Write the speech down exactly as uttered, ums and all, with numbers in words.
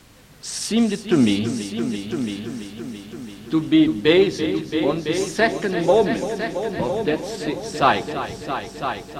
seemed to me to be based on the second moment of that cycle.